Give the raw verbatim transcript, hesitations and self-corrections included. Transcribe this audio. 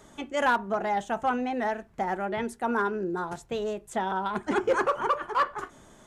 Inte rabborre så får vi mörter och dem ska mamma stitcha.